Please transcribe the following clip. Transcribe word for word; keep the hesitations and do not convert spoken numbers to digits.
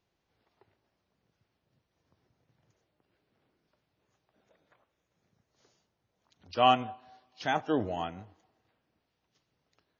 John chapter one,